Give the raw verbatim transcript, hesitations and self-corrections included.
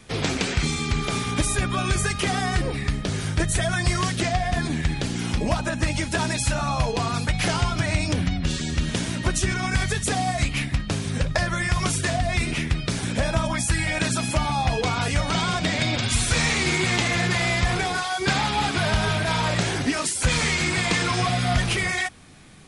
As simple as they can, they're telling you again what they think you've done is so unbecoming. But you don't have to take every old mistake and always see it as a fall while you're running. See it in another light, you'll see it working.